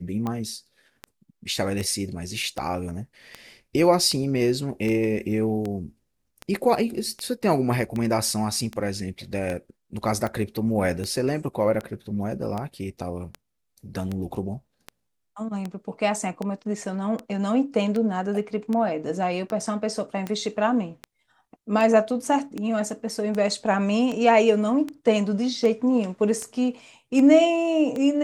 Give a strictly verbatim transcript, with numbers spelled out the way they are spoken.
bem mais estabelecido, mais estável, né? Eu assim mesmo, é, eu. E, qual, e se você tem alguma recomendação assim, por exemplo, da- no caso da criptomoeda? Você lembra qual era a criptomoeda lá que estava dando um lucro bom? Não lembro, porque assim, é como eu te disse, eu não, eu não entendo nada de criptomoedas. Aí eu peço a uma pessoa para investir para mim. Mas é tudo certinho, essa pessoa investe para mim e aí eu não entendo de jeito nenhum. Por isso que. E nem, e